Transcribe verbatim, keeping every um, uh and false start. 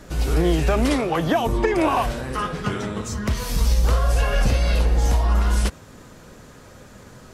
你的命我要定了。